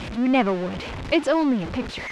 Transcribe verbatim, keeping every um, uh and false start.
You never would. It's only a picture.